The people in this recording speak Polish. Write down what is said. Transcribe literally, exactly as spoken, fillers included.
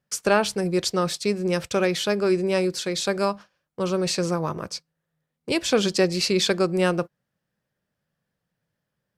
strasznych wieczności, dnia wczorajszego i dnia jutrzejszego, możemy się załamać. Nie przeżycia dzisiejszego dnia do